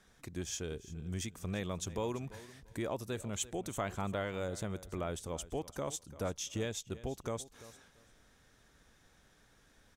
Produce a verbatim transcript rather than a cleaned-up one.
Dus uh, muziek van Nederlandse bodem. Dan kun je altijd even naar Spotify gaan. Daar uh, zijn we te beluisteren als podcast. Dutch Jazz, de podcast.